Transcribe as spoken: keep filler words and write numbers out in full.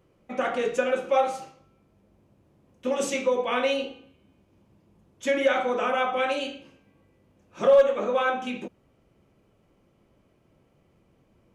पिता के चरण स्पर्श, तुलसी को पानी, चिड़िया को दाना पानी, हर रोज भगवान की